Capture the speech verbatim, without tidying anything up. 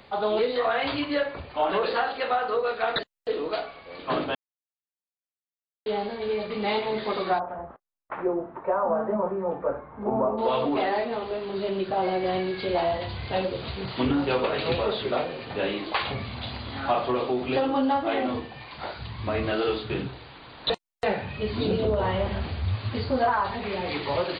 ये जो आएंगी जब दो साल के बाद होगा काम होगा। ये है ना, ये अभी नए नए फोटोग्राफर है। ये क्या आवाजें हो रही है ऊपर? वो कह रहा है कि मुझे निकाला जाए, नीचे लाया जाए। मुन्ना जब आएगी पास जाइए आप थोड़ा फूक ले। मुन्ना भाई नजर उसके इसलिए वो आया, इसको जरा आगे दिया। बहुत